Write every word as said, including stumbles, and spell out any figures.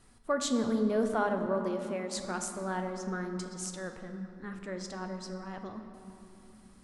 Fortunately, no thought of worldly affairs crossed the latter's mind to disturb him after his daughter's arrival.